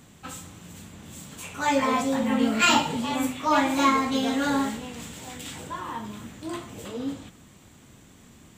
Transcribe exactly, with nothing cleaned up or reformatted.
Sekolah di rumah, eh, sekolah di rumah.